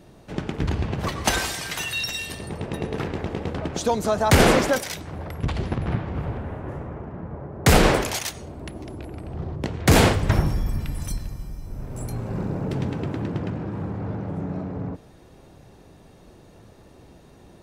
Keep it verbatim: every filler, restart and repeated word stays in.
Sturmsoldat vernichtet.